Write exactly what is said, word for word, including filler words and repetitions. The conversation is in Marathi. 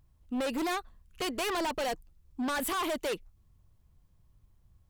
मेघना, ते दे मला परत. माझं आहे ते.